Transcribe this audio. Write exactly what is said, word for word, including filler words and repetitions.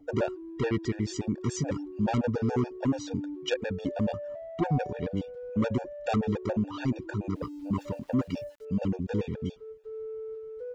ꯗ ꯇꯦꯔꯤꯇꯔꯤꯁꯤꯡ ꯑꯁꯤꯅ ꯃꯥꯟꯅꯕ ꯂꯣꯜ ꯑꯃꯁꯨꯡ ꯆꯠꯅꯕꯤ ꯑꯃ ꯄꯨꯟꯅ ꯑꯣꯏꯔꯝꯃꯤ, ꯃꯗꯨ ꯇꯥꯃꯤꯂꯀꯝ ꯍꯥꯏꯅ ꯈꯪꯅꯕ ꯃꯐꯝ ꯑꯃꯒꯤ ꯃꯅꯨꯡꯗ ꯂꯩꯔꯝꯃꯤ꯫